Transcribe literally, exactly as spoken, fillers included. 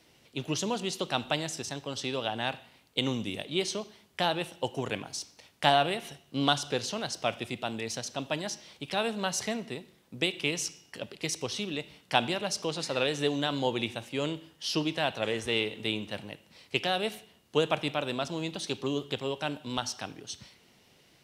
Incluso hemos visto campañas que se han conseguido ganar en un día y eso cada vez ocurre más. Cada vez más personas participan de esas campañas y cada vez más gente ve que es, que es posible cambiar las cosas a través de una movilización súbita a través de, de Internet, que cada vez puede participar de más movimientos que, produ- que provocan más cambios.